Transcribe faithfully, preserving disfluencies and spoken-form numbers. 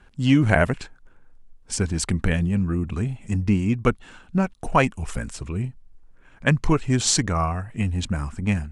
"You have it," said his companion rudely, indeed, but not quite offensively, and put his cigar in his mouth again.